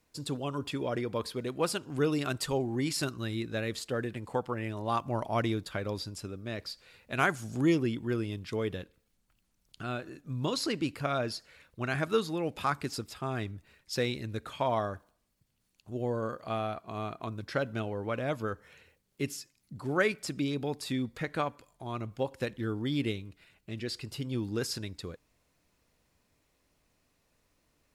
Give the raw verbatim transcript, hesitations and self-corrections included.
to one or two audiobooks, but it wasn't really until recently that I've started incorporating a lot more audio titles into the mix. And I've really, really enjoyed it. Uh, mostly because when I have those little pockets of time, say in the car or uh, uh, on the treadmill or whatever, it's great to be able to pick up on a book that you're reading and just continue listening to it.